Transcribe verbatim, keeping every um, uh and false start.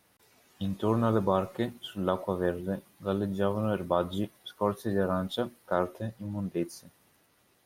Intorno alle barche, sull'acqua verde, galleggiavano erbaggi, scorze di arancia, carte, immondezze.